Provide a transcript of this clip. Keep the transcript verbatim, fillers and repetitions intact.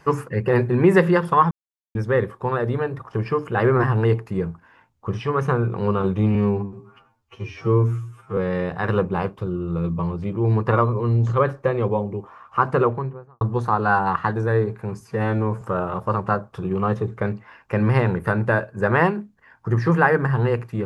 شوف، كانت الميزه فيها بصراحه بالنسبه لي في الكوره القديمه، انت كنت بتشوف لعيبه مهاريه كتير. كنت تشوف مثلا رونالدينيو، تشوف آه، اغلب لعيبه البرازيل والمنتخب- والمنتخبات التانيه برضه. حتى لو كنت مثلا تبص على حد زي كريستيانو في الفتره بتاعت اليونايتد، كان كان مهاري. فانت زمان كنت بتشوف لعيبه مهاريه كتير.